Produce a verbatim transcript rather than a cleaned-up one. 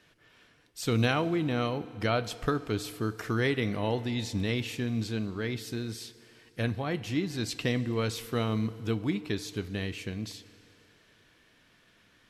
So now we know God's purpose for creating all these nations and races, and why Jesus came to us from the weakest of nations.